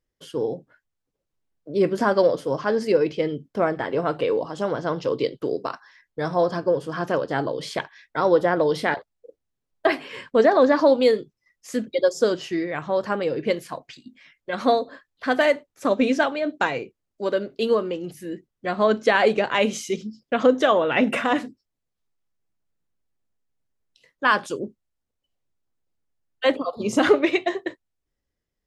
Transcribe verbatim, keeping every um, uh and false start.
说，也不是他跟我说，他就是有一天突然打电话给我，好像晚上九点多吧，然后他跟我说他在我家楼下，然后我家楼下，对，我家楼下后面是别的社区，然后他们有一片草皮，然后他在草皮上面摆我的英文名字，然后加一个爱心，然后叫我来看蜡烛在草皮上面